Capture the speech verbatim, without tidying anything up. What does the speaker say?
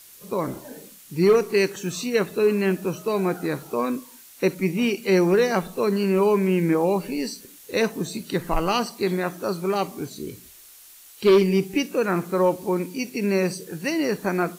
αυτόν. Διότι εξουσία αυτό είναι εν το στόματι αυτόν, επειδή εουρέ αυτόν είναι όμοιοι με όφης, έχουσι κεφαλάς και με αυτάς βλάπτουσι. Και οι λοιποί των ανθρώπων ήτινες δεν έθανα